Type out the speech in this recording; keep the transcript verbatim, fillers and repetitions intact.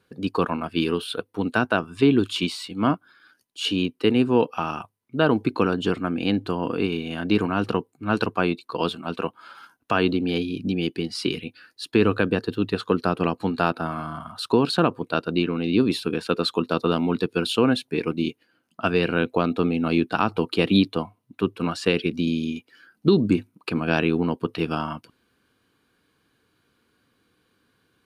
di coronavirus, puntata velocissima. Ci tenevo a dare un piccolo aggiornamento e a dire un altro un altro paio di cose, un altro paio di miei di miei pensieri. Spero che abbiate tutti ascoltato la puntata scorsa, la puntata di lunedì. Ho visto che è stata ascoltata da molte persone, spero di aver quantomeno aiutato, chiarito tutta una serie di dubbi che magari uno poteva